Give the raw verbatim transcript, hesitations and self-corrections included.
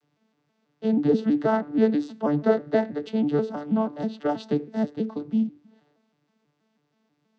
In this regard, we are disappointed that the changes are not as drastic as they could be.